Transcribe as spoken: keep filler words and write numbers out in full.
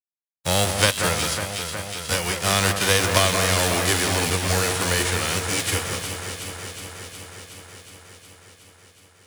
all veterans that we honor today at the bottom of the hour. We'll give you a little bit more information on each of them.